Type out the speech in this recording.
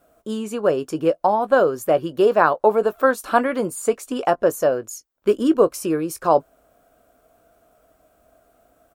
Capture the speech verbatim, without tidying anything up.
easy way to get all those that he gave out over the first one hundred sixty episodes. The ebook series called